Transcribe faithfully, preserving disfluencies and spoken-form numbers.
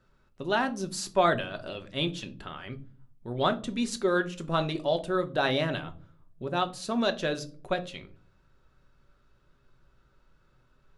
The lads of Sparta of ancient time were wont to be scourged upon the altar of Diana without so much as quenching.